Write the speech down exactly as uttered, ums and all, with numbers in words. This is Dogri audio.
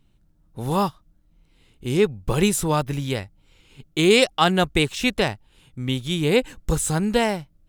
वाह्, एह् बड़ी सोआदली ऐ। एह् अनअपेक्षत ऐ, मिगी एह् पसंद ऐ।